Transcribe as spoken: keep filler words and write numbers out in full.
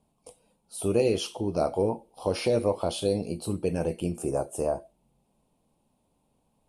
Zure esku dago Joxe Rojasen itzulpenarekin fidatzea.